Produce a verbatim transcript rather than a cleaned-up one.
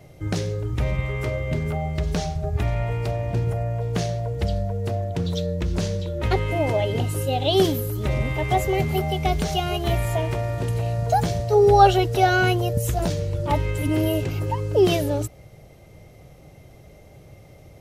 А поясе резинка, посмотрите, как тянется. Тут тоже тянется от внизу.